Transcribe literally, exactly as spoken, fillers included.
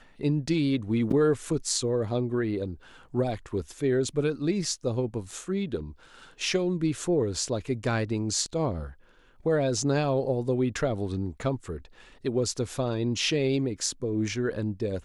Indeed, we were footsore hungry and racked with fears, but at least the hope of freedom shone before us like a guiding star. Whereas now, although we traveled in comfort, it was to find shame, exposure, and death